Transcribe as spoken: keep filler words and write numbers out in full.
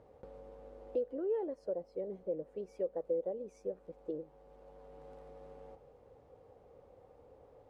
Incluía las oraciones del oficio catedralicio festivo.